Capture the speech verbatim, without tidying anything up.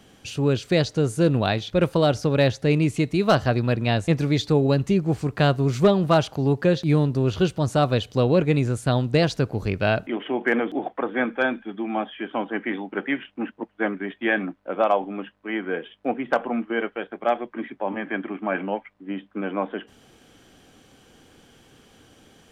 suas festas anuais. Para falar sobre esta iniciativa, a Rádio Marinhense entrevistou o antigo forcado João Vasco Lucas e um dos responsáveis pela organização desta corrida. Eu sou apenas o representante de uma associação sem fins lucrativos que nos propusemos este ano a dar algumas corridas com vista a promover a Festa Brava, principalmente entre os mais novos, visto que nas nossas